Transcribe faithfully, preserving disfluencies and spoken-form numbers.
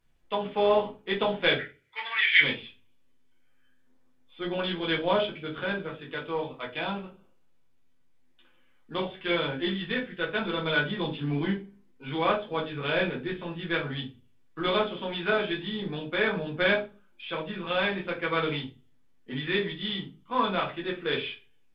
Temps fort et temps faible. Comment les gérer? Second livre des Rois, chapitre treize, versets quatorze à quinze. Lorsque Élisée fut atteint de la maladie dont il mourut, Joas, roi d'Israël, descendit vers lui, pleura sur son visage et dit, « Mon père, mon père, char d'Israël et sa cavalerie. » Élisée lui dit, « Prends un arc et des flèches. »